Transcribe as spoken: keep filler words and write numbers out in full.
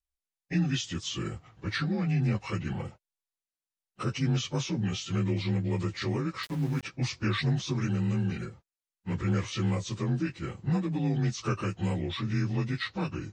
Инвестиции. Почему они необходимы? Какими способностями должен обладать человек, чтобы быть успешным в современном мире? Например, в семнадцатом веке надо было уметь скакать на лошади и владеть шпагой,